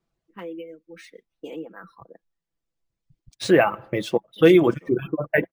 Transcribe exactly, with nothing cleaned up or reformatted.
看一遍这个故事，体验也蛮好的。是呀，没错。所以我就觉得说在